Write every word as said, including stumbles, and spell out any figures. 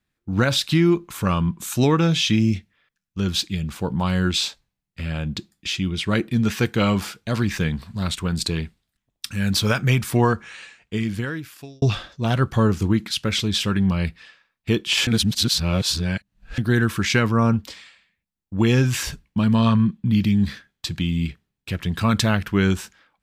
rescue from Florida. She lives in Fort Myers, and she was right in the thick of everything last Wednesday. And so that made for a very full latter part of the week, especially starting my hitch integrator for Chevron, with my mom needing to be kept in contact with